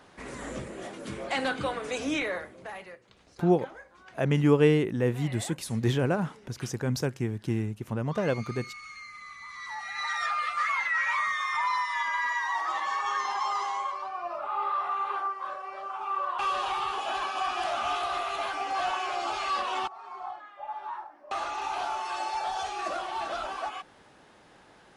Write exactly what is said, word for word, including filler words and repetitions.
En dan komen we hier bij de... Pour améliorer la vie de ceux qui sont déjà là, parce que c'est quand même ça qui est, qui est, qui est fondamental avant que d'être...